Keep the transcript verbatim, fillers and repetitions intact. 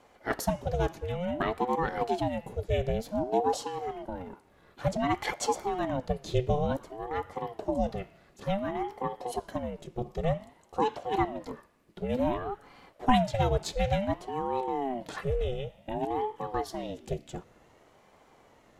합성 코드 같은 경우는 말 그대로 하기 전에 코드에 대해서 리버싱을 하는 거예요. 하지만 같이 사용하는 어떤 기버 같은 거나 그런 도구들, 사용하는 그런 분석하는 기법들은 거의 동일합니다. 동일해요. 포렌식하고 치매등 같은 경우에는 당연히 여기는 연관성이 있겠죠.